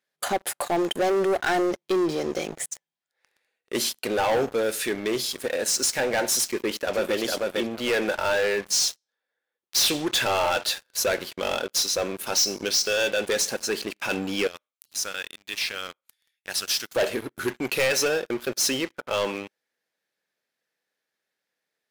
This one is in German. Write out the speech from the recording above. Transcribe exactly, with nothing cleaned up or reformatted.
Kopf kommt, wenn du an Indien denkst? Ich glaube für mich, es ist kein ganzes Gericht, aber wenn ich aber Indien als Zutat, sage ich mal, zusammenfassen müsste, dann wäre es tatsächlich Paneer. Dieser indische, ja, so ein Stück weit Hüttenkäse im Prinzip. Ähm,